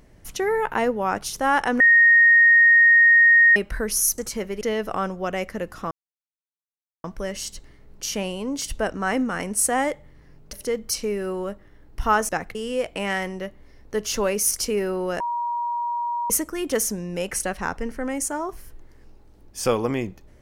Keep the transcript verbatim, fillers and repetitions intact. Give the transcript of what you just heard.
After I watched that, I'm not a perspective on what I could accomplish changed, but my mindset shifted to positivity and the choice to basically just make stuff happen for myself. So let me